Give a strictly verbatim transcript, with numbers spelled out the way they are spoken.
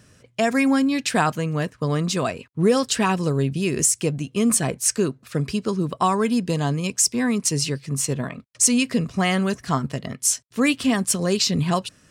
Everyone you're traveling with will enjoy. Real traveler reviews give the inside scoop from people who've already been on the experiences you're considering, so you can plan with confidence. Free cancellation helps.